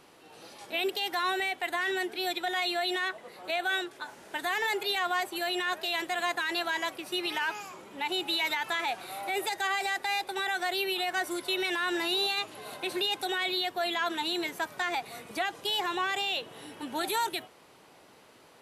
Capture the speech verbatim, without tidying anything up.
इनके गांव में प्रधानमंत्री उज्ज्वला योजना एवं प्रधानमंत्री आवास योजना के अंतर्गत आने वाला किसी भी लाभ नहीं दिया जाता है। इनसे कहा जाता है तुम्हारा गरीबी रेखा सूची में नाम नहीं है, इसलिए तुम्हारे लिए कोई लाभ नहीं मिल सकता है। जबकि हमारे बुजुर्ग